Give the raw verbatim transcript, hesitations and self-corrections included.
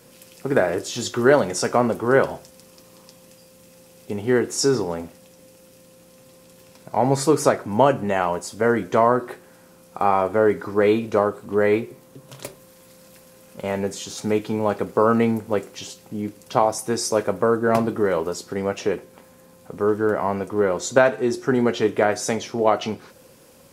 Look at that, it's just grilling. It's like on the grill. You can hear it sizzling. It almost looks like mud now. It's very dark, uh, very gray, dark gray. And it's just making like a burning, like just you toss this like a burger on the grill. That's pretty much it. A burger on the grill. So that is pretty much it, guys. Thanks for watching.